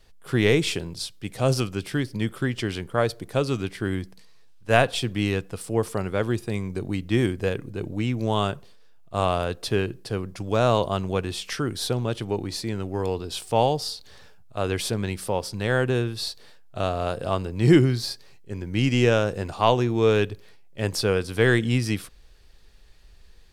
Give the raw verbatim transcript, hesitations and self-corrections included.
creations because of the truth, new creatures in Christ because of the truth, that should be at the forefront of everything that we do, that that we want uh, to to dwell on what is true. So much of what we see in the world is false. Uh, there's so many false narratives uh, on the news, in the media, in Hollywood, and so it's very easy for